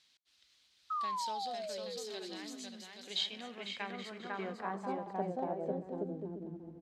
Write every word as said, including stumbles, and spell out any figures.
Tan sols els veïns tardans creixent el bancal més proper a casa.